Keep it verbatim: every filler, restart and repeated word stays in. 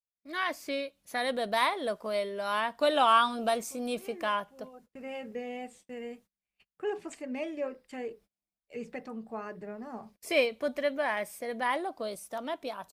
Eh sì, sarebbe bello quello, eh. Quello ha un bel Quello significato. potrebbe essere... Quello fosse meglio, cioè, rispetto a un quadro, no? Sì, potrebbe essere bello questo, a me piace.